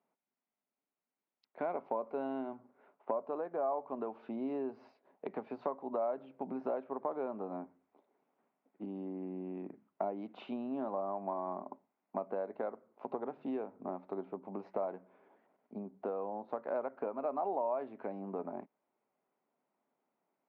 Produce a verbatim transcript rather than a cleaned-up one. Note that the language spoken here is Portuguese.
Cara, foto é, foto é legal. Quando eu fiz. É que eu fiz faculdade de publicidade e propaganda, né? E aí tinha lá uma matéria que era fotografia, né? Fotografia publicitária. Então, só que era câmera analógica ainda, né?